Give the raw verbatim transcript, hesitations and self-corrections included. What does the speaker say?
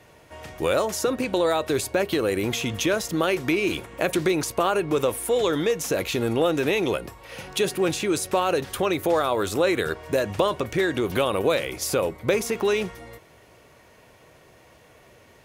Well, some people are out there speculating she just might be, after being spotted with a fuller midsection in London, England. Just when she was spotted twenty-four hours later, that bump appeared to have gone away, so basically,